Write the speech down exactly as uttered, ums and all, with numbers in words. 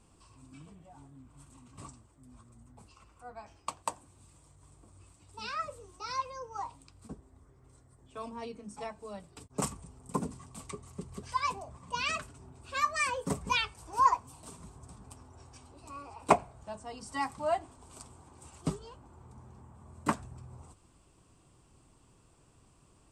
Perfect. Now it's another wood. Show them how you can stack wood. But that's how I stack wood. That's how you stack wood?